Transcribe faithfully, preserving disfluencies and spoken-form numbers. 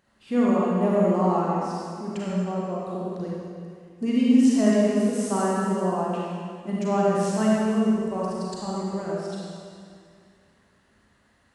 Huron never lies, returned Largo coldly, leaning his head against the side of the lodge and drawing a slight move across his tawny breast.